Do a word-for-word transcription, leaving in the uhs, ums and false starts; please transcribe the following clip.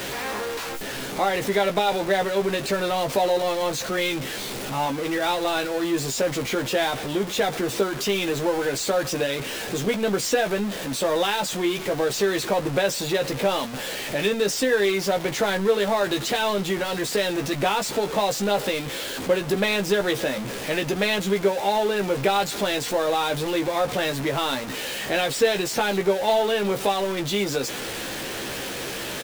All right, if you got a Bible, grab it, open it, turn it on, follow along on screen um, in your outline, or use the Central Church app. Luke chapter thirteen is where we're going to start today. This is week number seven, and it's our last week of our series called The Best Is Yet to Come. And in this series, I've been trying really hard to challenge you to understand that the gospel costs nothing, but it demands everything. And it demands we go all in with God's plans for our lives and leave our plans behind. And I've said it's time to go all in with following Jesus.